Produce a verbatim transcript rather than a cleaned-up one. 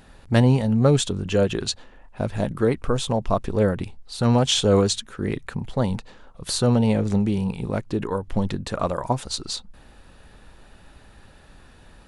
Many and most of the judges have had great personal popularity, so much so as to create complaint of so many of them being elected or appointed to other offices.